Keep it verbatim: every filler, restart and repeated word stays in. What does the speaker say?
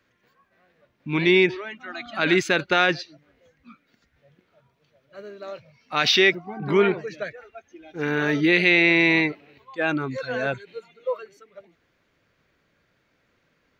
मुनीर, अली सरताज, आशिक, गुल, ये है क्या नाम था यार,